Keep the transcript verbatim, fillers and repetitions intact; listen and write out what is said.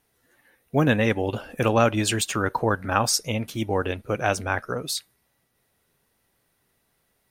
When enabled, it allowed users to record mouse and keyboard input as macros.